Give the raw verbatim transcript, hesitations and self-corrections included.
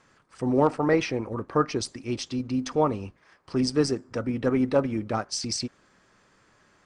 For more information or to purchase the H D D twenty, please visit w w w dot c c